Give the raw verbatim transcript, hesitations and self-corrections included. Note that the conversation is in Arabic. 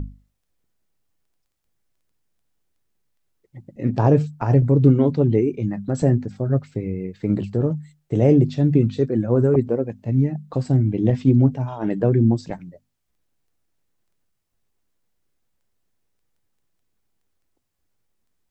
انت عارف عارف برضو النقطة اللي ايه، انك مثلا تتفرج في في انجلترا، تلاقي التشامبيون شيب اللي هو دوري الدرجة التانية، قسما بالله فيه متعة عن الدوري المصري عندنا.